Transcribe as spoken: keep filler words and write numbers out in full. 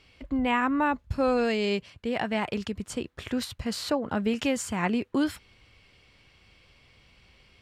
nærmere på øh, det at være L G B T plus person, og hvilke særlige udfordringer